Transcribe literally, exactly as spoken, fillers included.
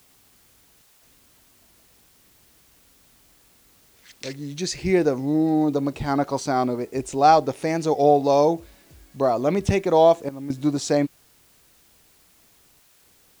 Like, you just hear the the mechanical sound of it. It's loud. The fans are all low. Bro, let me take it off and let me do the same.